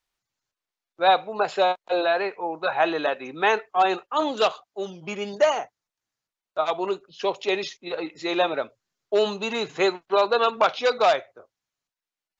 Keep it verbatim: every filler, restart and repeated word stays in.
və bu məsələləri orada həll elədik. Mən ayın ancaq on birində, daha bunu çox geniş eləmirəm, on biri fevralda mən Bakıya qayıtdım.